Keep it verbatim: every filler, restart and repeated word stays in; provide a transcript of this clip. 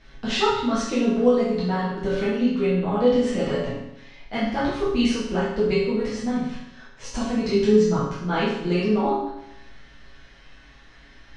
A short, muscular, bow legged man with a friendly grin nodded his head at them and cut off a piece of black tobacco with his knife, stuffing it into his mouth, knife, blade, and all.